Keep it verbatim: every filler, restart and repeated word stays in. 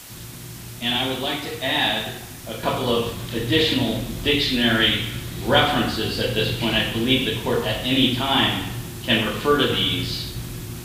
And I would like to add a couple of additional dictionary references at this point. I believe the court at any time can refer to these